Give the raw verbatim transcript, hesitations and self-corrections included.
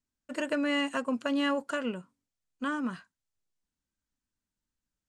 Yo creo que me acompañe a buscarlo, nada más.